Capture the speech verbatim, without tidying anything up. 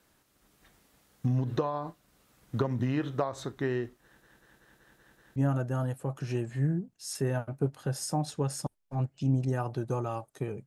ਮੁੱਦਾ ਗੰਭੀਰ ਦੱਸ ਕੇ Bien, la dernière fois que j'ai vu, c'est à peu près cent soixante-dix milliards de dollars que,